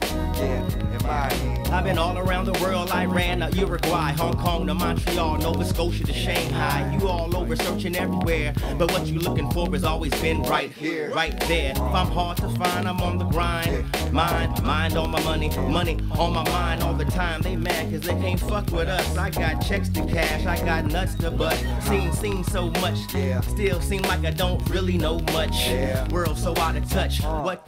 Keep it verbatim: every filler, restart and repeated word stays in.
Yeah, in my head. I've been all around the world, Iran to Uruguay, Hong Kong to Montreal, Nova Scotia to Shanghai. You all over searching everywhere, but what you looking for has always been right here, right there. If I'm hard to find, I'm on the grind. Mind, mind on my money, money on my mind all the time. They mad cause they can't fuck with us. I got checks to cash, I got nuts to bust. Seen, seen so much, still seem like I don't really know much. World so out of touch, what